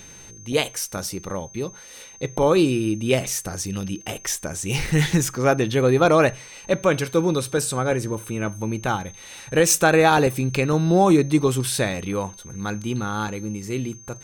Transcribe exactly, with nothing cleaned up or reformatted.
di ecstasy proprio, e poi di estasi, no di ecstasy, scusate il gioco di parole, e poi a un certo punto spesso magari si può finire a vomitare. Resta reale finché non muoio, e dico sul serio, insomma il mal di mare, quindi sei lì,